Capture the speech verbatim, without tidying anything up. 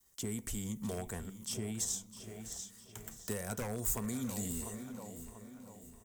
J P Morgan Chase. Det er dog formentlig